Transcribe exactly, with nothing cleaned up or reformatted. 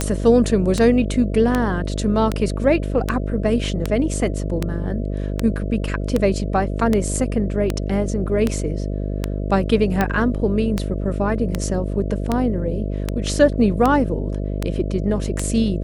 Sir Thornton was only too glad to mark his grateful approbation of any sensible man who could be captivated by Fanny's second-rate airs and graces, by giving her ample means for providing herself with the finery which certainly rivalled, if it did not exceed,